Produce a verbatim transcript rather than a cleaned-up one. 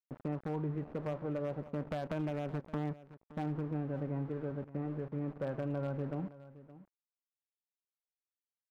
सकते हैं, four digit का पासवर्ड लगा सकते हैं, पैटर्न लगा सकते हैं, कैंसिल करना चाहते हैं कैंसिल कर सकते हैं। जैसे मैं पैटर्न लगा देता हूँ,